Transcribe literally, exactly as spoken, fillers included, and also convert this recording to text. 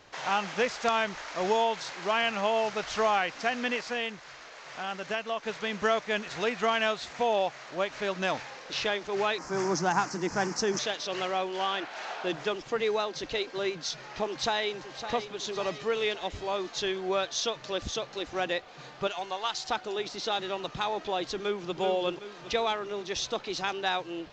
And this time awards Ryan Hall the try. Ten minutes in and the deadlock has been broken. It's Leeds Rhinos four, Wakefield nil. Shame for Wakefield was they had to defend two sets on their own line. They've done pretty well to keep Leeds contained. Cuthbertson got a brilliant offload to uh, Sutcliffe. Sutcliffe read it, but on the last tackle Leeds decided on the power play to move the ball, and Joe Arundel just stuck his hand out and